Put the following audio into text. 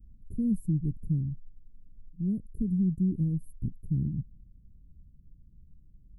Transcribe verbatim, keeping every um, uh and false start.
Of course he would come. What could he do else but come?